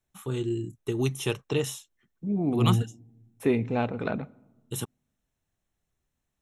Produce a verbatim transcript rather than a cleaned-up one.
fue el The Witcher tres. ¿Lo Uh, conoces? sí, claro, claro. Ese